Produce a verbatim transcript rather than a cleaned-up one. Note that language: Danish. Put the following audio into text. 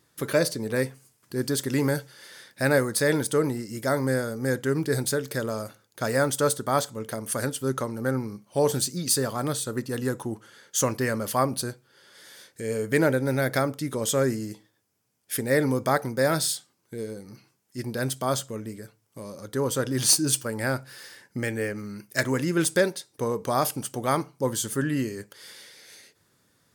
for Christian i dag. Det, det skal lige med. Han er jo i talende stund i, i gang med, med at dømme det, han selv kalder karrierens største basketballkamp for hans vedkommende mellem Horsens I C og Randers, så vidt jeg lige har kunne sondere mig frem til. Øh, vinderne af den her kamp, de går så i finalen mod Bakken Bears øh, i den danske basketballliga. Og, og det var så et lille sidespring her. Men øh, er du alligevel spændt på, på aftens program, hvor vi selvfølgelig... Øh,